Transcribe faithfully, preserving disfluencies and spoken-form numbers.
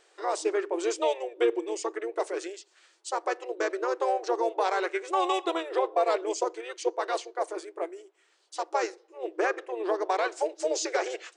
Jogar uma cerveja pra vocês. Não, não bebo não, só queria um cafezinho. Rapaz, tu não bebe não, então vamos jogar um baralho aqui. Não, não, também não jogo baralho não, só queria que o senhor pagasse um cafezinho pra mim. Rapaz, tu não bebe, tu não joga baralho, vamos, vamos um cigarrinho.